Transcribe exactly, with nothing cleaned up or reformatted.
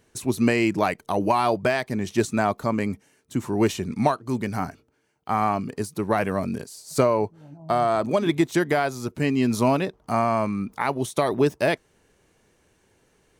This was made like a while back and is just now coming to fruition. Mark Guggenheim um, is the writer on this. So I uh, wanted to get your guys' opinions on it. Um, I will start with X.